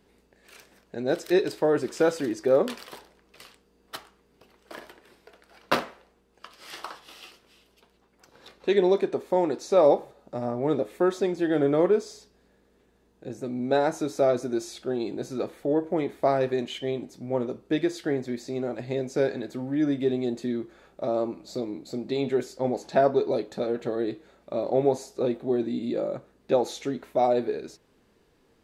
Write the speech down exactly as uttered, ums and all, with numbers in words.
And that's it as far as accessories go. Taking a look at the phone itself, uh, one of the first things you're going to notice is the massive size of this screen. This is a four point five inch screen. It's one of the biggest screens we've seen on a handset, and it's really getting into um, some some dangerous, almost tablet-like territory, uh, almost like where the uh, Dell Streak five is.